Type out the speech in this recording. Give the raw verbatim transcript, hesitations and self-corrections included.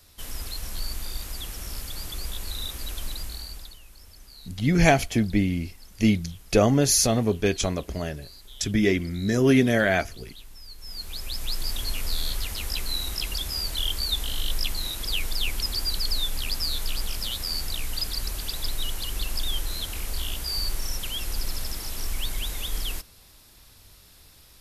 You have to be the dumbest son of a bitch on the planet to be a millionaire athlete.